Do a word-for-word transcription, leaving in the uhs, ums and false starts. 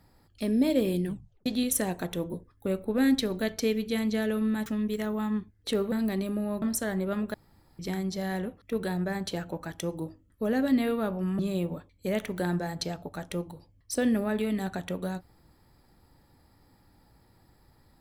Emmere eno gigiyisa akatogo kwe kuba nti ogatta ebijanjaalo mu matumbira wamu ky'oba nga ne muwogo omusala ne bamugatta ebijanjaalo tugamba nti ako katogo. Olaba ne bwe buba bumunyeebwa era tugamba nti ako katogo. So nno waliyo n'akatogo